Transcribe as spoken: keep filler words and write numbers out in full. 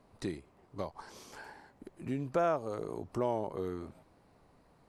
Bon, d'une part, euh, au plan euh,